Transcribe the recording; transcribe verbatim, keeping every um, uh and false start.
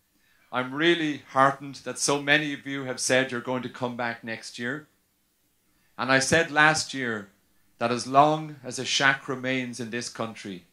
I'm really heartened that so many of you have said you're going to come back next year. And I said last year that as long as a shack remains in this country,